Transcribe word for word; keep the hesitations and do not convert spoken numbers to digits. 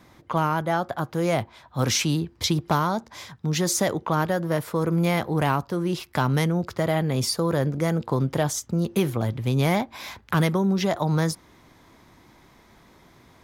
ukládat, a to je horší případ, může se ukládat ve formě urátových kamenů, které nejsou rentgen kontrastní i v ledvině, anebo může omezit